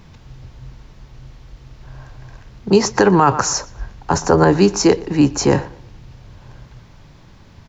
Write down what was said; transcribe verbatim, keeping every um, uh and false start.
мистер макс остановите вите